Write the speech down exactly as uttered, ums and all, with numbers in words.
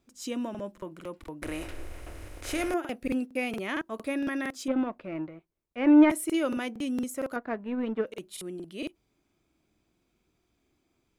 chiemo mopogore opogore. Chiemo e piny Kenya ok en mana chiemo kende. En nyasi ma ji nyiso kaka giwinjo e chunygi